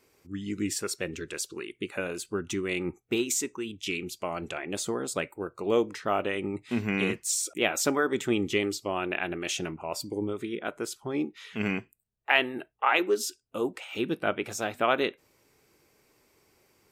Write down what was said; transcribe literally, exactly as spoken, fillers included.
really suspend your disbelief, because we're doing basically James Bond dinosaurs. Like, we're globetrotting. Mm-hmm. It's, yeah, somewhere between James Bond and a Mission Impossible movie at this point. Mm-hmm. And I was okay with that because I thought it